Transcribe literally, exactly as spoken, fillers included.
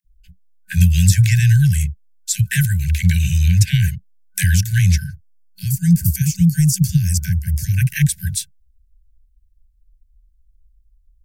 And the ones who get in early, so everyone can go home on time. There's Grainger, offering professional-grade supplies backed by product experts